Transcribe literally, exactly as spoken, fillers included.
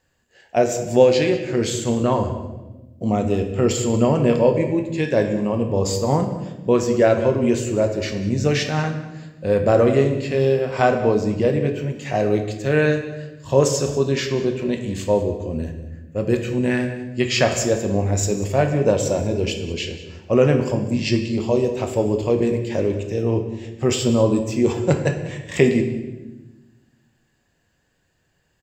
از واژه پرسونا اومده. پرسونا نقابی بود که در یونان باستان بازیگرها روی صورتشون میذاشتن برای اینکه هر بازیگری بتونه کاراکتر خاص خودش رو بتونه ایفا بکنه و بتونه یک شخصیت منحصر به فردی رو در صحنه داشته باشه. حالا نمیخوام ویژگی‌های تفاوت‌های بین کاراکتر و پرسونالیتی و خیلی